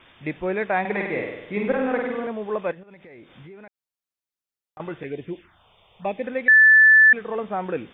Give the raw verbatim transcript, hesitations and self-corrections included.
ഡിപ്പോയിലെ ടാങ്കിലേക്ക് ഇന്ധനം നിറയ്ക്കുന്നതിന് മുമ്പുള്ള പരിശോധനയ്ക്കായി ജീവനക്കാർ സാമ്പിൾ ശേഖരിച്ചു. ബക്കറ്റിലേക്ക് ലിറ്ററോളം സാമ്പിളിൽ